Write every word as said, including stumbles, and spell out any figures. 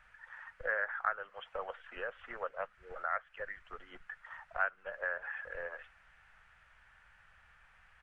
على المستوى السياسي والأمني والعسكري تريد أن